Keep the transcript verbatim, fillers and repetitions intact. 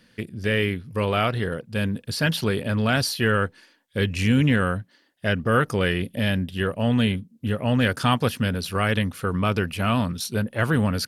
they roll out here, then essentially, unless you're a junior at Berkeley and your only your only accomplishment is writing for Mother Jones, then everyone is